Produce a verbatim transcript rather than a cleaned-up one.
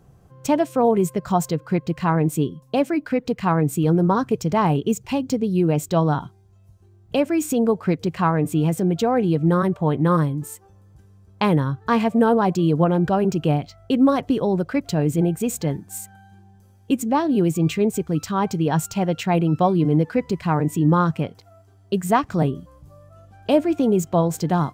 Tether fraud is the cost of cryptocurrency. Every cryptocurrency on the market today is pegged to the U S dollar. Every single cryptocurrency has a majority of nine point nines. Anna, I have no idea what I'm going to get. It might be all the cryptos in existence. Its value is intrinsically tied to the U S Tether trading volume in the cryptocurrency market. Exactly. Everything is bolstered up.